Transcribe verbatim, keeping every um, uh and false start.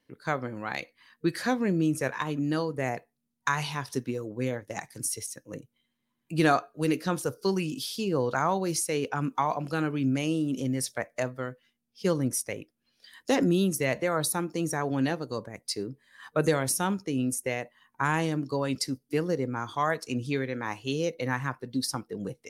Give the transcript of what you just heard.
recovering, right? Recovering means that I know that I have to be aware of that consistently. You know, when it comes to fully healed, I always say I'm, I'm going to remain in this forever healing state. That means that there are some things I will never go back to, but there are some things that I am going to feel it in my heart and hear it in my head, and I have to do something with it.